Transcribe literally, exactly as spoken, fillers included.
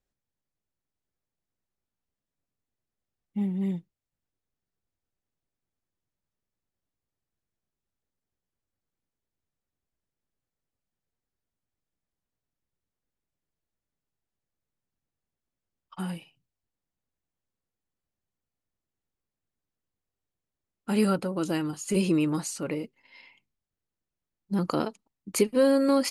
うんうん。はい。ありがとうございます。ぜひ見ます、それ。なんか、自分の